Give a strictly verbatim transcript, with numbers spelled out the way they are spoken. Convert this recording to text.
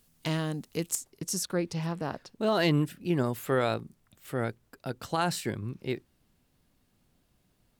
And it's it's just great to have that. Well, and, you know, for a for a, a classroom, it,